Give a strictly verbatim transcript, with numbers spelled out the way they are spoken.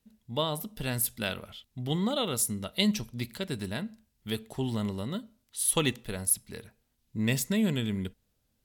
bazı prensipler var. Bunlar arasında en çok dikkat edilen ve kullanılanı solid prensipleri. Nesne yönelimli